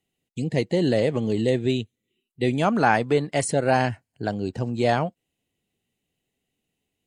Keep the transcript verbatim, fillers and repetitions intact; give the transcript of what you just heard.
Những thầy tế lễ và người Lê-vi đều nhóm lại bên Ê-xơ-ra là người Thông giáo.